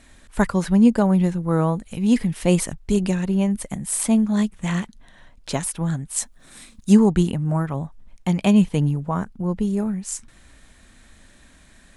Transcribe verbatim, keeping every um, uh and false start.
Freckles, when you go into the world, if you can face a big audience and sing like that just once, you will be immortal, and anything you want will be yours.